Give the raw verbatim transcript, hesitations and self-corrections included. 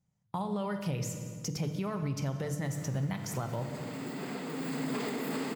all lowercase, to take your retail business to the next level.